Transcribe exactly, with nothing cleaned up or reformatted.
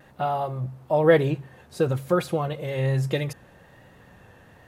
um, already. So the first one is getting